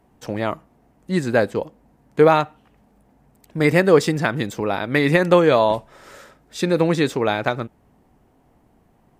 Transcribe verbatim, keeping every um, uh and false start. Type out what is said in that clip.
重样，一直在做，对吧？每天都有新产品出来，每天都有新的东西出来，他可能